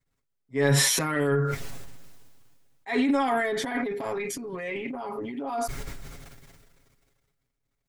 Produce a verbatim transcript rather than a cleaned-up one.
Yes, sir. Hey, you know I ran track in Poly too, man. You know, you know I